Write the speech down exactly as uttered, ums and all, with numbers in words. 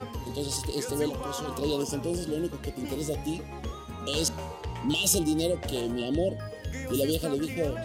Entonces este, este güey le puso el trailer. Entonces lo único que te interesa a ti es más el dinero que mi amor. Y la vieja le dijo...